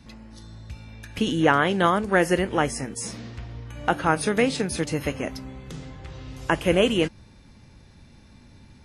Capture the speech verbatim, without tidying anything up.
P E I non-resident license, a conservation certificate, a Canadian